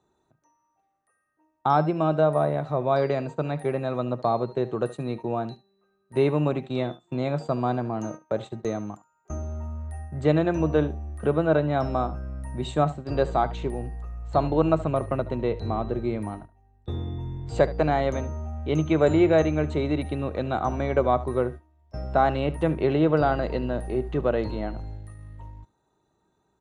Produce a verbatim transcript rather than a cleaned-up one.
ആദിമാതാവായ ഹവ്വായുടെ അനുസരണക്കേടിനാൽ വന്ന പാപത്തെ തുടച്ചു നീക്കുവാൻ ദൈവമൊരുക്കിയ സ്നേഹസമ്മാനമാണ് പരിശുദ്ധയമ്മ. ജനനം മുതൽ കൃപ നിറഞ്ഞ അമ്മ വിശ്വാസത്തിൻ്റെ സാക്ഷ്യവും സമ്പൂർണ്ണ സമർപ്പണത്തിൻ്റെ മാതൃകയുമാണ്. ശക്തനായവൻ എനിക്ക് വലിയ കാര്യങ്ങൾ ചെയ്തിരിക്കുന്നു എന്ന അമ്മയുടെ വാക്കുകൾ താൻ ഏറ്റവും എളിയവളാണ് എന്ന് ഏറ്റുപറയുകയാണ്.